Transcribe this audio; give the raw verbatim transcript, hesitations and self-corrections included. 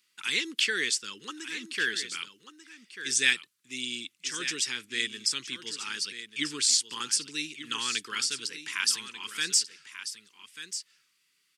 I am curious, though. One thing I'm curious, curious about though. One thing I'm curious is that about. the Chargers have been, in some people's eyes, like irresponsibly non-aggressive as a passing offense.